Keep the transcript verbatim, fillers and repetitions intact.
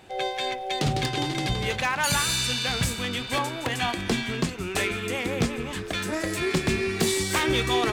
You got a lot to learn when you're growing up, little lady. And you're gonna